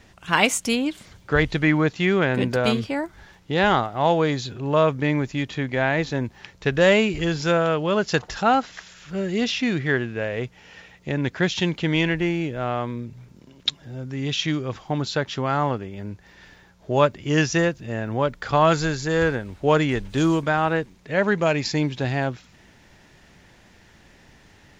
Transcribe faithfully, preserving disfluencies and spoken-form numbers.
Hi, Steve. Great to be with you. And Good to um, be here. Yeah, always love being with you two guys. And today is, uh, well, it's a tough uh, issue here today in the Christian community, um, uh, the issue of homosexuality. And what is it, and what causes it, and what do you do about it? Everybody seems to have